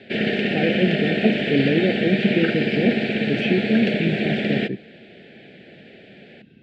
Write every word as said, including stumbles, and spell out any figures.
Five-in brackets were later altogether dropped for cheaper and less traffic.